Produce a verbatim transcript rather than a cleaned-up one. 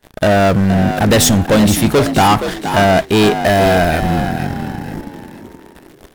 um, adesso è un po' in difficoltà uh, e um,